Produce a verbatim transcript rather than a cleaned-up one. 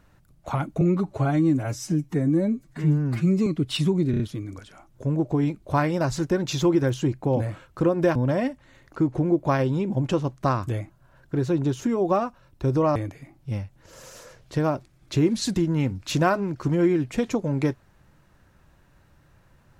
과, 공급 과잉이 났을 때는 그 음. 굉장히 또 지속이 될 수 있는 거죠. 공급 과잉, 과잉이 났을 때는 지속이 될 수 있고 네. 그런데 때문에 그 공급 과잉이 멈춰섰다. 네. 그래서 이제 수요가 되돌아. 네, 네. 예, 제가 제임스 디님 지난 금요일 최초 공개